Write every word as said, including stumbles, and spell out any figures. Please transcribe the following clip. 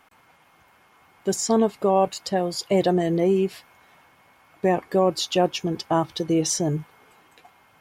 The Son of God tells Adam and Eve about God's judgment after their sin.